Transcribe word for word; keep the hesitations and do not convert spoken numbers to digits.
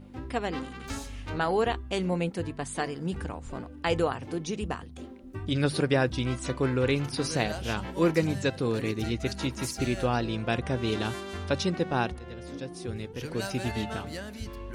Cavallini. Ma ora è il momento di passare il microfono a Edoardo Giribaldi. Il nostro viaggio inizia con Lorenzo Serra, organizzatore degli esercizi spirituali in barca a vela, facente parte dell'associazione Percorsi di Vita.